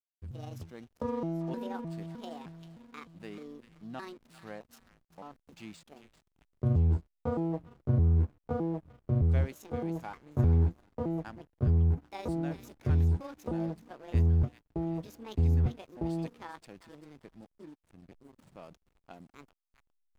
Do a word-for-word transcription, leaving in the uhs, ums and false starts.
String for the octave here at the ninth fret of the G string. Very, very fast. And those notes are kind of quarter notes, but we're just making them a bit more staccato, a bit more oomph and a bit more thud. Um,